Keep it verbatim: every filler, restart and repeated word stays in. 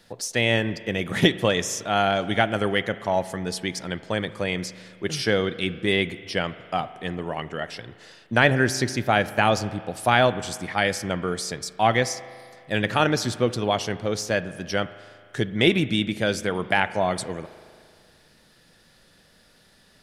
stand in a great place. Uh, we got another wake-up call from this week's unemployment claims, which showed a big jump up in the wrong direction. nine hundred sixty-five thousand people filed, which is the highest number since August. And an economist who spoke to the Washington Post said that the jump could maybe be because there were backlogs over the